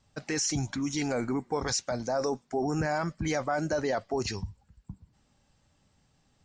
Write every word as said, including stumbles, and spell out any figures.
Los combates incluyen al grupo respaldado por una amplia banda de apoyo.